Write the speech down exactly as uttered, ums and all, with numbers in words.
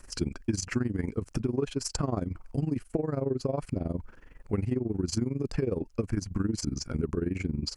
instant is dreaming of the delicious time, only four hours off now, when he will resume the tale of his bruises and abrasions.